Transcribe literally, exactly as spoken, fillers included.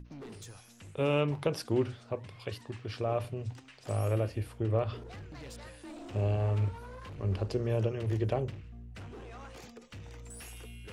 Ähm, ganz gut. Hab recht gut geschlafen. War relativ früh wach. Ähm, und hatte mir dann irgendwie Gedanken